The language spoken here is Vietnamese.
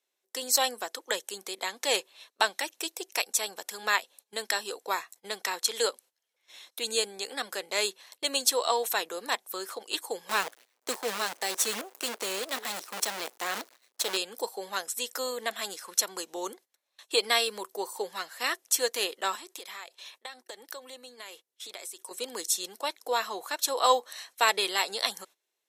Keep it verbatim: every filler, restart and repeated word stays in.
kinh doanh và thúc đẩy kinh tế đáng kể bằng cách kích thích cạnh tranh và thương mại, nâng cao hiệu quả, nâng cao chất lượng. Tuy nhiên, những năm gần đây, Liên minh châu Âu phải đối mặt với không ít khủng hoảng, từ khủng hoảng tài chính, kinh tế năm hai nghìn không trăm lẻ tám cho đến cuộc khủng hoảng di cư năm hai nghìn không trăm mười bốn. Hiện nay, một cuộc khủng hoảng khác chưa thể đo hết thiệt hại đang tấn công liên minh này khi đại dịch cô vít mười chín quét qua hầu khắp châu Âu và để lại những ảnh hưởng